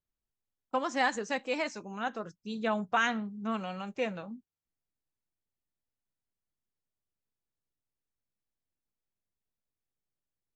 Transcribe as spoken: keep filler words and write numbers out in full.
¿Cómo se hace? O sea, ¿qué es eso? ¿Como una tortilla, un pan? No, no, no entiendo.